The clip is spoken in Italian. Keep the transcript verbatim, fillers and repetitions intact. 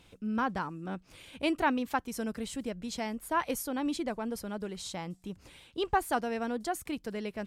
Madame. Entrambi infatti sono cresciuti a Vicenza e sono amici da quando sono adolescenti. In passato avevano già scritto delle canzoni